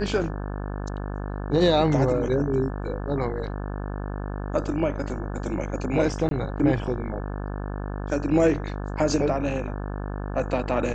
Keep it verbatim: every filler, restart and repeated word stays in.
فيشل. ايه يا عم، هات المايك، ريال هات مدريد مالهم يعني؟ هات المايك هات المايك هات المايك هات لا المايك استنى، هات المايك. ماشي خد المايك. هات المايك. حازم خد. تعالى هنا. هات تعالى